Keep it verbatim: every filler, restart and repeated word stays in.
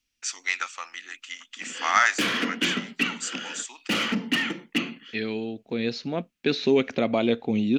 se alguém da família que, que faz, ou que você consulta? Eu conheço uma pessoa que trabalha com isso.